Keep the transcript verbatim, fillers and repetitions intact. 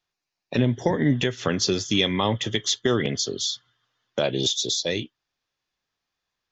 An important difference is the amount of experiences, that is to say.